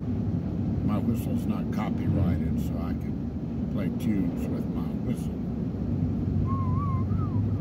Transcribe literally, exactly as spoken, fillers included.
my whistle's not copyrighted, so I can play tunes with my whistle.